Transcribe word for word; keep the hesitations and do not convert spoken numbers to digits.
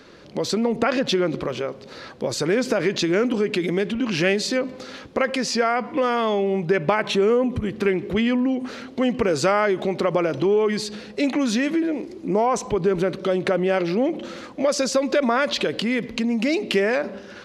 Vossa Excelência não está retirando o projeto. Vossa Excelência está retirando o requerimento de urgência para que se abra um debate amplo e tranquilo com o empresário, com trabalhadores. Inclusive, nós podemos encaminhar junto uma sessão temática aqui, porque ninguém quer